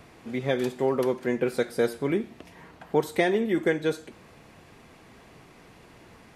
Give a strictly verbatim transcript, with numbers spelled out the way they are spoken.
We have installed our printer successfully. For scanning, you can just